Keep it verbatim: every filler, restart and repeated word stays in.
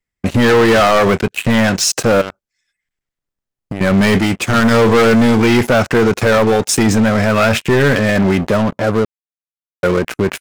Here we are with a chance to, you know, maybe turn over a new leaf after the terrible season that we had last year, and we don't ever, which which